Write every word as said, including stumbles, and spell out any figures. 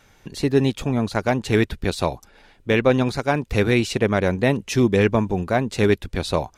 시드니 총영사관 재외투표소, 멜번 영사관 대회의실에 마련된 주 멜번 본관 재외투표소,